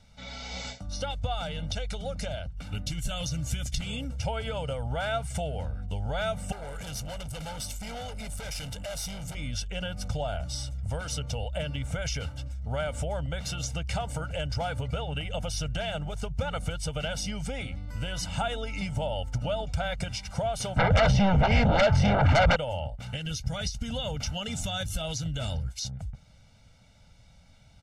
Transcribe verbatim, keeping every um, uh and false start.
Stop by and take a look at the two thousand fifteen Toyota RAV four. The RAV four is one of the most fuel-efficient S U Vs in its class. Versatile and efficient, RAV four mixes the comfort and drivability of a sedan with the benefits of an S U V. This highly evolved, well-packaged crossover S U V lets you have it all and is priced below twenty-five thousand dollars.